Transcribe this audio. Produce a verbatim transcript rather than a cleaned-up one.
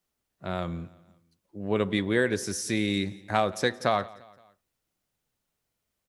Um, what'll be weird is to see how TikTok